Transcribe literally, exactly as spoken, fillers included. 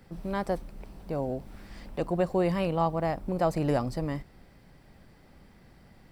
น่าจะเดี๋ยวเดี๋ยวกูไปคุยให้อีกรอบก็ได้มึงจะเอาสีเหลืองใช่ไหม